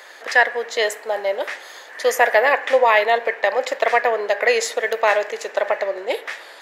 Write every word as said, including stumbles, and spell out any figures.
ఉపచార పూజ చేస్తున్నాను నేను. చూసారు కదా, అట్లు వాయినాలు పెట్టాము. చిత్రపటం ఉంది అక్కడ, ఈశ్వరుడు పార్వతి చిత్రపటం ఉంది.